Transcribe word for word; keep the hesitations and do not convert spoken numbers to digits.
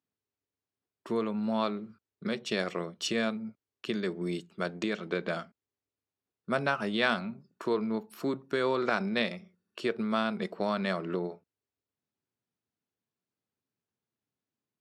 Twolo mol me ceto cen ki luwic madit adada ma naka yang twol nwongo pud pe olanne kit man ikwone olu.